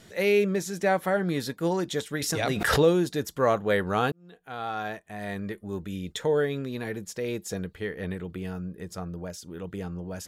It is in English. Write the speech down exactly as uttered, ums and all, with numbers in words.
A Missus Doubtfire musical. It just recently yep. closed its Broadway run, uh, and it will be touring the United States and appear. And it'll be on. It's on the west. It'll be on the West